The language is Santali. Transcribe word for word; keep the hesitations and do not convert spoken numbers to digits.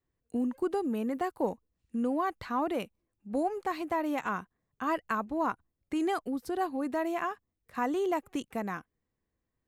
ᱩᱱᱠᱩ ᱫᱚ ᱢᱮᱱᱮᱫᱟ ᱠᱚ ᱱᱚᱶᱟ ᱴᱷᱟᱶ ᱨᱮ ᱵᱳᱢ ᱛᱟᱦᱮᱸ ᱫᱟᱲᱮᱭᱟᱜᱼᱟ ᱟᱨ ᱟᱵᱚᱣᱟᱜ ᱛᱤᱱᱟᱹᱜ ᱩᱥᱟᱹᱨᱟ ᱦᱩᱭ ᱫᱟᱲᱮᱭᱟᱜᱼᱟ ᱠᱷᱟᱹᱞᱤᱭ ᱞᱟᱹᱠᱛᱤᱜ ᱠᱟᱱᱟ ᱾